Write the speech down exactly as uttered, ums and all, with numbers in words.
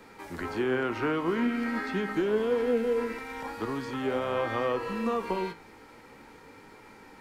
Где же вы теперь, друзья, однополчане?